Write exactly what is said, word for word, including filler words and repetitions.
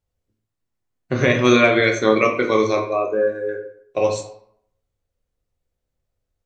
Le fotografiche sono troppe foto salvate. Posto.